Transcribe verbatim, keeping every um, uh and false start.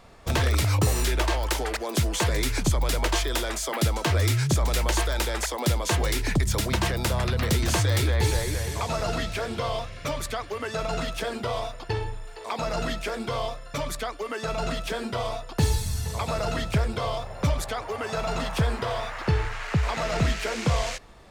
Only the hardcore ones will stay. Some of them are chill and some of them are play. Some of them are stand and some of them are sway. It's a weekender, let me hear you say. I'm on a weekender, come skank with me on a weekender. I'm on a weekender, come skank with me on a weekender. I'm on a weekender, come skank with me on a weekender. I'm on a weekender.